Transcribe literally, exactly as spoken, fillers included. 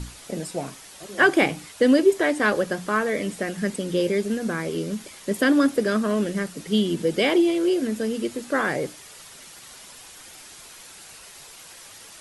in the swamp. Okay, the movie starts out with a father and son hunting gators in the bayou. The son wants to go home and has to pee, but daddy ain't leaving until he gets his prize.